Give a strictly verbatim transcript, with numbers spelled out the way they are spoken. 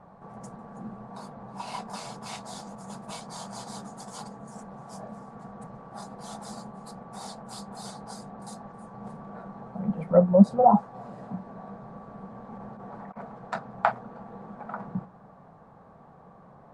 Just rub most of it off.